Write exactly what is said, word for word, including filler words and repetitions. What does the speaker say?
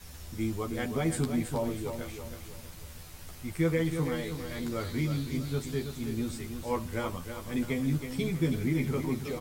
the what advice would be follow your passion. If you're ready for my and you are really interested in music or drama, and you can you think you can really do a good job.